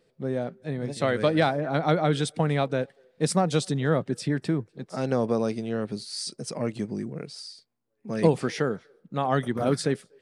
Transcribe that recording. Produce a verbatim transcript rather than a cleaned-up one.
But yeah, anyway, sorry. But yeah, I, I was just pointing out that it's not just in Europe. It's here too. It's I know, but like in Europe, it's it's arguably worse. Like oh, for sure. Not arguably. I would say